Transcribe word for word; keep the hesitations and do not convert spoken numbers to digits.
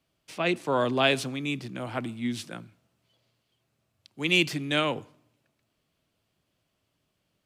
fight for our lives, and we need to know how to use them. We need to know